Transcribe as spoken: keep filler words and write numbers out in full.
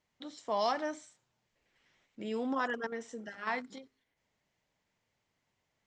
dos foras, nenhum mora na minha cidade.